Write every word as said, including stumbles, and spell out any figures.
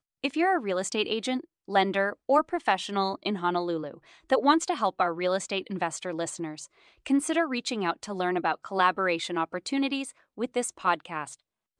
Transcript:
If you're a real estate agent, lender, or professional in Honolulu that wants to help our real estate investor listeners, consider reaching out to learn about collaboration opportunities with this podcast.